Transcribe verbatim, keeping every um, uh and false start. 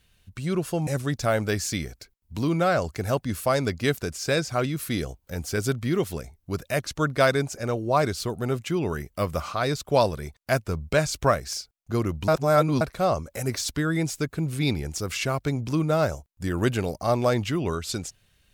beautiful every time they see it. Blue Nile can help you find the gift that says how you feel and says it beautifully, with expert guidance and a wide assortment of jewelry of the highest quality at the best price. Go to blue nile dot com and experience the convenience of shopping Blue Nile, the original online jeweler since